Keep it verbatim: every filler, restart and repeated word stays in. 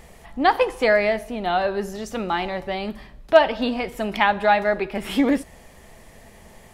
Nothing serious, you know, it was just a minor thing, but he hit some cab driver because he was